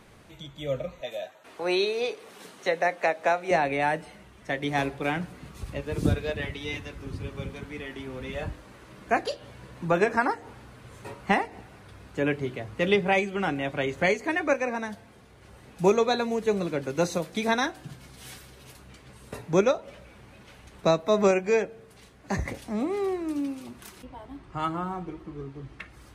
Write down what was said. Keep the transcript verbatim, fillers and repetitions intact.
ਕੀ ਕੀ order ਹੈਗਾ ਓਏ ਸਾਡਾ ਕਾਕਾ ਵੀ ਆ ਗਿਆ ਅੱਜ ਸਾਡੀ ਹੈਲਪ ਕਰਨ इधर बर्गर रेडी है इधर दूसरे बर्गर भी रेडी हो रहे हैं काकी बर्गर खाना है चलो ठीक है तेरे लिए फ्राइज बनाने हैं फ्राइज फ्राइज खाना बर्गर खाना बोलो पहले मुंह च उंगल कर दो दसो की खाना बोलो पापा बर्गर हाँ हाँ हाँ बिल्कुल बिल्कुल